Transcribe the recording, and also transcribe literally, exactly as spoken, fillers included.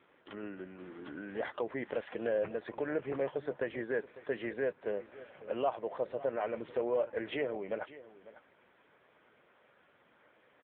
اللي حكوا فيه برسك الناس الكل فيما يخص التجهيزات التجهيزات نلاحظوا خاصة على مستوى الجهوي